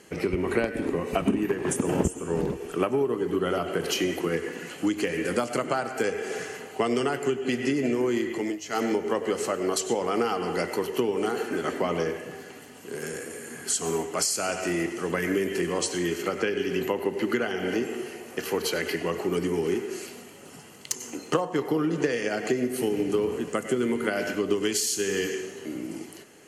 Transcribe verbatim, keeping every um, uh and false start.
Partito Democratico aprire questo vostro lavoro che durerà per cinque weekend. D'altra parte, quando nacque il P D noi cominciammo proprio a fare una scuola analoga a Cortona, nella quale eh, sono passati probabilmente i vostri fratelli di poco più grandi e forse anche qualcuno di voi, proprio con l'idea che in fondo il Partito Democratico dovesse